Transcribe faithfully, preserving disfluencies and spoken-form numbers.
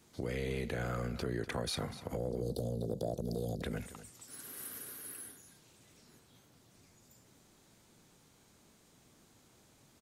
way down through your torso, all the way down to the bottom of the abdomen.